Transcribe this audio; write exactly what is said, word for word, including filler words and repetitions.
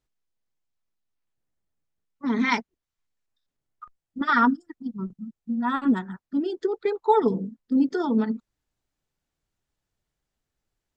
হ্যাঁ হ্যাঁ। না আমি আর কি বলবো, না না না, তুমি তুমি প্রেম করো, তুমি তো মানে